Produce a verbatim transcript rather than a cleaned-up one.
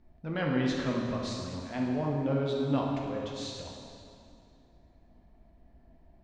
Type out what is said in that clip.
The memories come bustling, and one knows not where to stop.